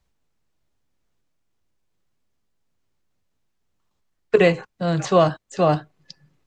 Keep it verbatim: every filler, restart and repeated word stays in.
그래, 어, 좋아, 좋아.